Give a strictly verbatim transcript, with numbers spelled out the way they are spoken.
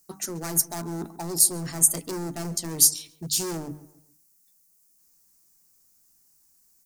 doctor Wisebottom also has the inventor's gene.